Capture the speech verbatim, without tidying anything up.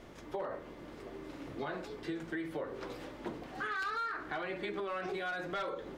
Four. One, two, three, four. How many people are on Tiana's boat?